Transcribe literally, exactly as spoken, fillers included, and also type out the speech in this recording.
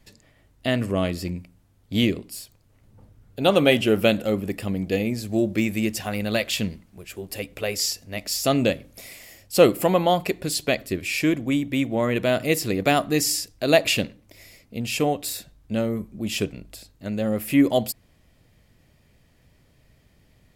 and rising yields. Another major event over the coming days will be the Italian election, which will take place next Sunday. So, from a market perspective, should we be worried about Italy, about this election? In short, no, we shouldn't. And there are a few obstacles.